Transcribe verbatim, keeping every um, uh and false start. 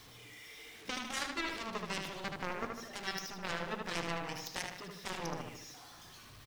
They have their individual birds and are surrounded by their respective families.